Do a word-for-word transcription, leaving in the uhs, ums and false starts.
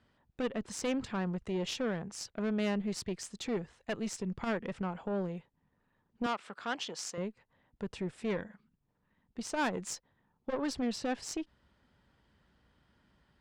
but at the same time with the assurance of a man who speaks the truth, at least in part, if not wholly, not for conscience sake, but through fear. Besides, what was Morcerf seeking?